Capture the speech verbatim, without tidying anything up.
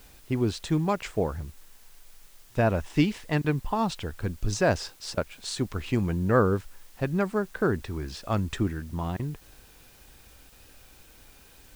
He was too much for him. That a thief and impostor could possess such superhuman nerve had never occurred to his untutored mind.